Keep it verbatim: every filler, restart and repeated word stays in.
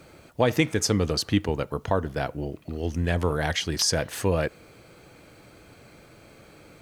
Well, I think that some of those people that were part of that will will never actually set foot